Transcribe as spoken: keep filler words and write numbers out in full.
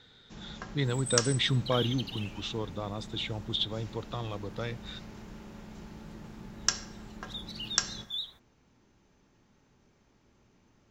Bine, uite, avem și un pariu cu Nicușor, Dan, astăzi și eu am pus ceva important la bătaie.